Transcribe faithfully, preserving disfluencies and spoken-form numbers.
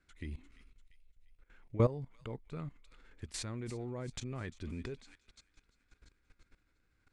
Well, Doctor, it sounded all right tonight, didn't it?